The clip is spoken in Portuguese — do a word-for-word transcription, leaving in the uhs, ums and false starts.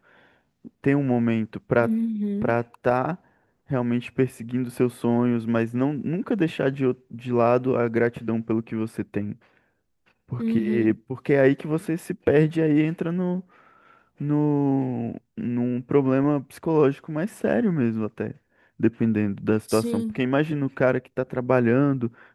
Tem um momento para Uhum. para estar realmente perseguindo seus sonhos, mas não nunca deixar de, o- de lado a gratidão pelo que você tem. Porque, Uhum. porque é aí que você se perde, aí entra no, no, num problema psicológico mais sério mesmo, até, dependendo da situação. Porque Sim. imagina o cara que está trabalhando.